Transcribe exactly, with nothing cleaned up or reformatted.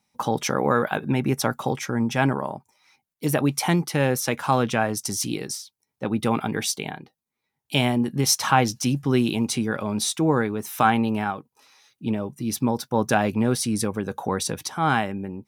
culture, or maybe it's our culture in general, is that we tend to psychologize disease that we don't understand. And this ties deeply into your own story with finding out, you know, these multiple diagnoses over the course of time and